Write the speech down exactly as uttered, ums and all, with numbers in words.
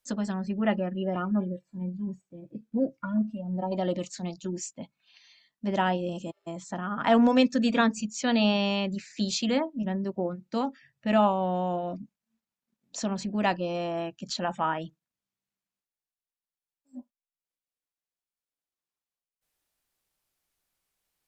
poi sono sicura che arriveranno le persone giuste e tu anche andrai dalle persone giuste. Vedrai che sarà... È un momento di transizione difficile, mi rendo conto, però sono sicura che, che ce la fai.